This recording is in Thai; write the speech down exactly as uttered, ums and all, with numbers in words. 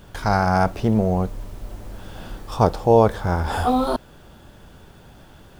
ค่ะพี่โมดขอโทษค่ะ